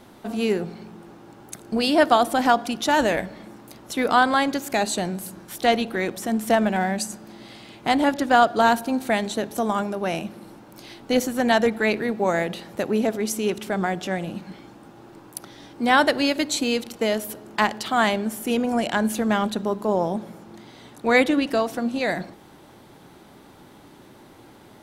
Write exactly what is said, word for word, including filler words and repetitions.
of you. We have also helped each other through online discussions, study groups, and seminars, and have developed lasting friendships along the way. This is another great reward that we have received from our journey. Now that we have achieved this, at times, seemingly unsurmountable goal, where do we go from here?